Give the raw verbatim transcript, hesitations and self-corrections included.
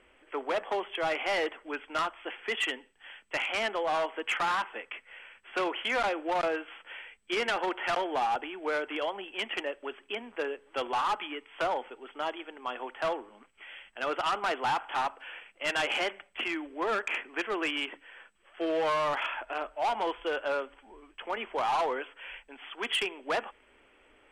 the web hoster I had was not sufficient to handle all of the traffic. So here I was in a hotel lobby where the only internet was in the, the lobby itself. It was not even in my hotel room. And I was on my laptop, and I had to work literally for uh, almost uh, uh, twenty-four hours and switching web